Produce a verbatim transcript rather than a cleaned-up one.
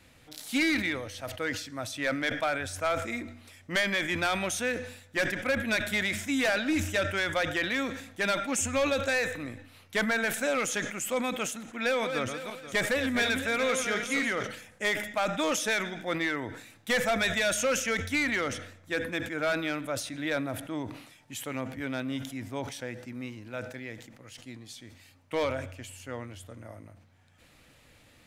Κύριος, αυτό έχει σημασία, με παρεστάθη, με ενεδυνάμωσε, γιατί πρέπει να κηρυχθεί η αλήθεια του Ευαγγελίου και να ακούσουν όλα τα έθνη. Και με ελευθέρωσε εκ του στόματος του λέοντος, και θέλει με ελευθερώσει ο Κύριος εκ παντός έργου πονηρού, και θα με διασώσει ο Κύριος για την επειράνιον βασιλείαν αυτού, εις τον οποίον ανήκει η δόξα, η τιμή, η λατρεία και η προσκύνηση, τώρα και στους αιώνες των αιώνων.